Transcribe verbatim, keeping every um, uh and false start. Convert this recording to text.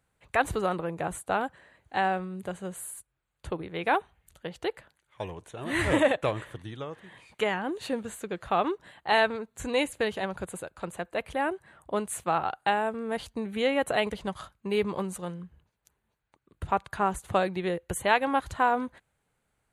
ganz besonderen Gast da. Ähm, das ist Tobi Vega, richtig? Hallo zusammen, ja, danke für die Einladung. Gern, schön bist du gekommen. Ähm, zunächst will ich einmal kurz das Konzept erklären. Und zwar ähm, möchten wir jetzt eigentlich noch neben unseren Podcast-Folgen, die wir bisher gemacht haben,